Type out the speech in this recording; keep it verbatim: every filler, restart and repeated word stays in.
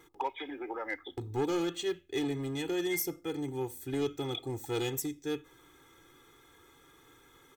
готвени за голямия футбол. Отбора вече елиминира един съперник в лигата на конференциите.